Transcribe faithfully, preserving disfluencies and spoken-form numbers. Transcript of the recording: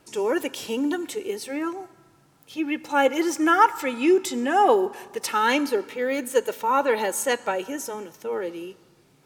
Restore the kingdom to Israel? He replied, it is not for you to know the times or periods that the Father has set by his own authority,